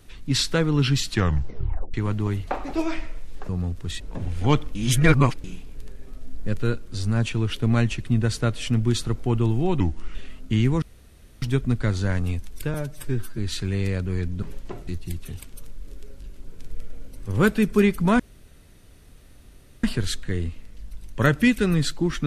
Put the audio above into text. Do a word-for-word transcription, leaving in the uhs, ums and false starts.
и ставила жестянку и водой. Готово? Думал Пуся. Вот изнернов. Это значило, что мальчик недостаточно быстро подал воду, и его ждет наказание. Так их и следует, посетитель. В этой парикмахерской, пропитанной скучной